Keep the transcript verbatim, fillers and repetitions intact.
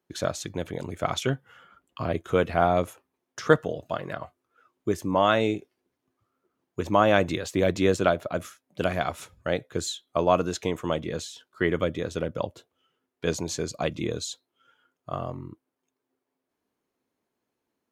success significantly faster, I could have triple by now with my with my ideas, the ideas that I've I've that I have, right? Because a lot of this came from ideas, creative ideas that I built, businesses, ideas. Um,